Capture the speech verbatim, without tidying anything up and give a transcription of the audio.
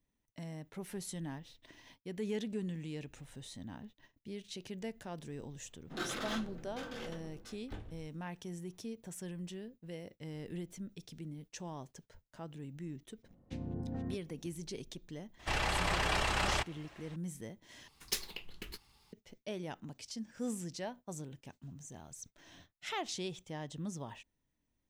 e, profesyonel ya da yarı gönüllü yarı profesyonel bir çekirdek kadroyu oluşturup İstanbul'daki e, merkezdeki tasarımcı ve e, üretim ekibini çoğaltıp kadroyu büyütüp bir de gezici ekiple işbirliklerimizle el yapmak için hızlıca hazırlık yapmamız lazım. Her şeye ihtiyacımız var.